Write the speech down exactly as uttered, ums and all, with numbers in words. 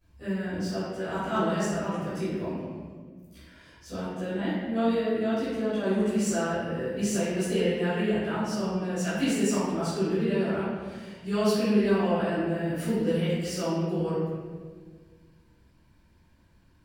Så att, att alla hästar alltid har tillgång. Så att nej, jag, jag tycker att jag har gjort vissa, vissa investeringar redan. Som, sen finns det saker man skulle vilja göra. Jag skulle vilja ha en foderhäck som går